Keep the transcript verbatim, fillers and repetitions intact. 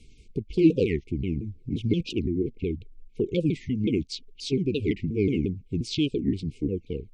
The play that afternoon was much interrupted for every few minutes somebody had to weigh in and say that wasn't foreplay.